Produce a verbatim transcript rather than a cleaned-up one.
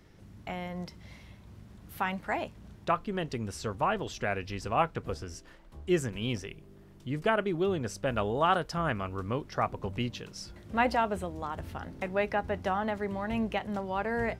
and find prey. Documenting the survival strategies of octopuses isn't easy. You've got to be willing to spend a lot of time on remote tropical beaches. My job is a lot of fun. I'd wake up at dawn every morning, get in the water,